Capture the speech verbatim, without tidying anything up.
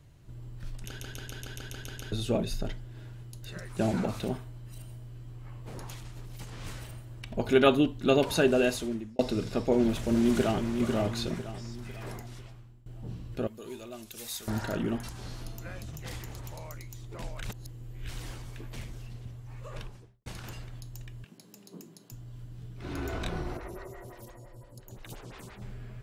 Adesso su Alistar. Sì, andiamo a bot, va. Ho clearato la top side adesso, quindi bot tra poco mi spawnano i gran, i Grax. Però io da là non te posso mancargli, no?